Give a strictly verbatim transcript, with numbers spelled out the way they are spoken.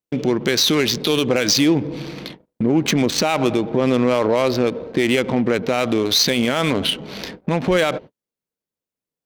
por pessoas de todo o Brasil. No último sábado, quando Noel Rosa teria completado cem anos, não foi a